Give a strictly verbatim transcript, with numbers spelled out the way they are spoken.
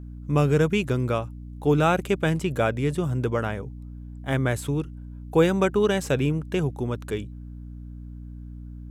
मग़रबी गंगा कोलार खे पंहिंजी गादीअ जो हंधु बणायो ऐं मैसूर, कोयंबटूर ऐं सलीम ते हुकूमत कई।